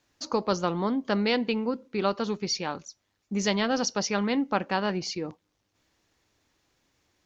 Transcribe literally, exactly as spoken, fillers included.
Les Copes del Món també han tingut pilotes oficials, dissenyades especialment per cada edició.